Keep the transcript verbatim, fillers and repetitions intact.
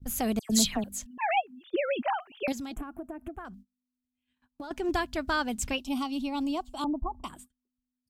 episode in the shows. Here's my talk with Doctor Bob. Welcome, Doctor Bob. It's great to have you here on the up, on the podcast.